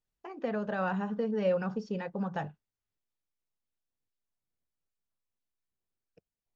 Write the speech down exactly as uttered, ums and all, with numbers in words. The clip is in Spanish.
Entero, trabajas desde una oficina como tal.